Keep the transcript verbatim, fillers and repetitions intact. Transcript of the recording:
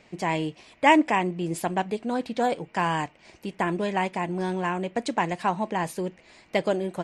ใจด้านการบินสำหรับเด็กน้อยที่ด้อยโอกาสติดตามด้วยรายการเมืองลาวในปัจจุบันและข่าวฮอบล่าสุดแต่ก่อนอื่นขอ